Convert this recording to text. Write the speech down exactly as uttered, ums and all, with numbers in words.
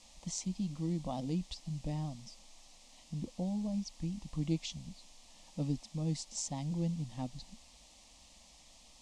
The city grew by leaps and bounds, and always beat the predictions of its most sanguine inhabitant.